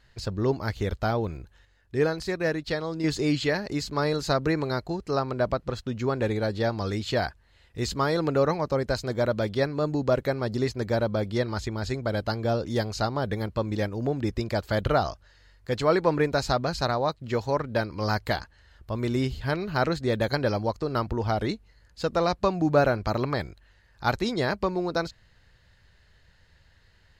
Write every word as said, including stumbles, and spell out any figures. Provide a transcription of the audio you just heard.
sebelum akhir tahun. Dilansir dari Channel News Asia, Ismail Sabri mengaku telah mendapat persetujuan dari Raja Malaysia. Ismail mendorong otoritas negara bagian membubarkan majelis negara bagian masing-masing pada tanggal yang sama dengan pemilihan umum di tingkat federal, kecuali pemerintah Sabah, Sarawak, Johor, dan Melaka. Pemilihan harus diadakan dalam waktu enam puluh hari setelah pembubaran parlemen. Artinya, pemungutan